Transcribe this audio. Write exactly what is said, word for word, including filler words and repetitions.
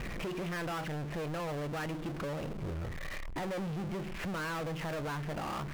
take your hand off and say, no, like, why do you keep going? Yeah. And then he just smiled and tried to laugh it off.